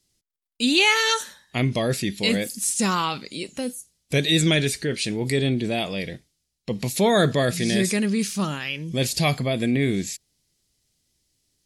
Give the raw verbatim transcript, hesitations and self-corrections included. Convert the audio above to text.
Yeah. I'm barfy for it's, it. Stop. That's... That is my description. We'll get into that later. But before our barfiness... You're gonna be fine. Let's talk about the news.